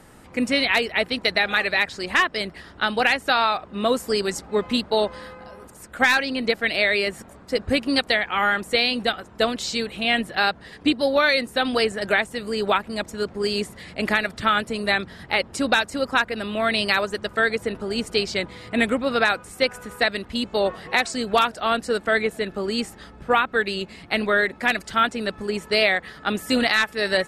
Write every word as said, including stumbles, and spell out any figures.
Continue. I, I think that that might have actually happened. Um, what I saw mostly was were people crowding in different areas, picking up their arms, saying don't, don't shoot, hands up. People were in some ways aggressively walking up to the police and kind of taunting them. At two, about two o'clock in the morning, I was at the Ferguson police station, and a group of about six to seven people actually walked onto the Ferguson police property and were kind of taunting the police there um, soon after the